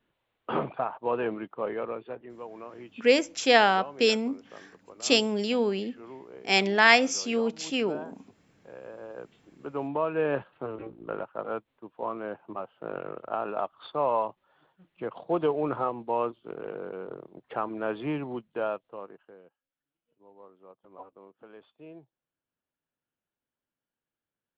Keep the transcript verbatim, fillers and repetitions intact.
Grace Chia Pin, Cheng Liu, and Lai Siu Chiu. به دنبال بالاخره طوفان الاقصی که خود اون هم باز کم نظیر بود در تاریخ مبارزات مردم فلسطین.